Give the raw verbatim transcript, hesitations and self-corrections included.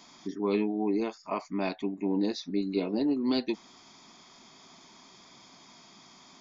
Yezwar wuriɣ ɣef Meɛtub Lwennas mi lliɣ d anelmad deg uxxam.